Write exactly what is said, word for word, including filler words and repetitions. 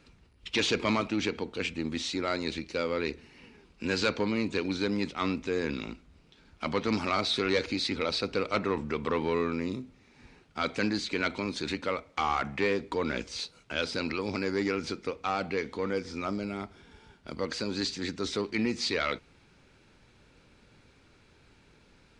Ještě se pamatuju, že po každém vysílání říkávali, nezapomeňte uzemnit anténu. A potom hlásil jakýsi hlasatel Adolf Dobrovolný a ten vždycky na konci říkal A D konec. A já jsem dlouho nevěděl, co to A D konec znamená a pak jsem zjistil, že to jsou iniciál.